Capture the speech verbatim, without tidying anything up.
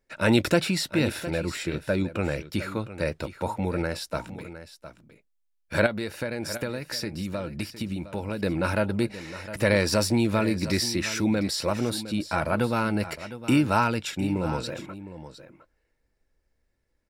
Ani ptačí zpěv nerušil tajuplné ticho této pochmurné stavby. Hrabě Ferenc Telek se díval dychtivým pohledem na hradby, které zaznívaly kdysi šumem slavností a radovánek i válečným lomozem.